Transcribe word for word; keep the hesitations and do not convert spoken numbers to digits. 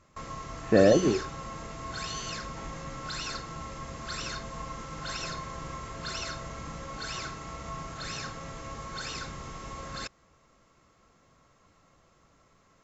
Sério?